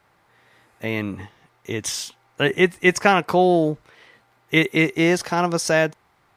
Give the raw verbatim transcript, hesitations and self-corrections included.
And it's it it's kind of cool. It it is kind of a sad